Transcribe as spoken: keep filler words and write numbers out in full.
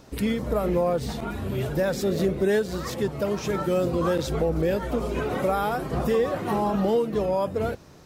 Que para nós, dessas empresas que estão chegando nesse momento, para ter uma mão de obra